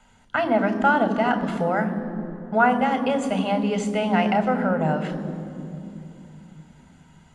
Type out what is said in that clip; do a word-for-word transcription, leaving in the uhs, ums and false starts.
I never thought of that before. Why, that is the handiest thing I ever heard of.